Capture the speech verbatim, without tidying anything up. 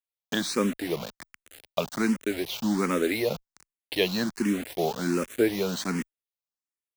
en Santiago, al frente de su ganadería, que ayer triunfó en la feria de San Nicolás.